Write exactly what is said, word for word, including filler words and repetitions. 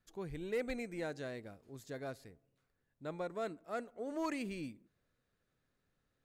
اس کو ہلنے بھی نہیں دیا جائے گا اس جگہ سے. نمبر ون ان عمرہ,